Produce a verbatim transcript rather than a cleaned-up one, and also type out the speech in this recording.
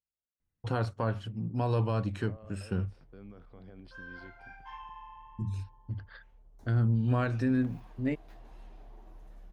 O tarz parça Malabadi Aa evet. Köprüsü. Benim de aklıma gelmişti diyecektim. Ee, Mardin'in ne